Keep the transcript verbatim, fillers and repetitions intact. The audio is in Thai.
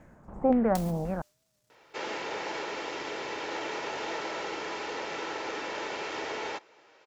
สิ้นเดือนนี้เหรอ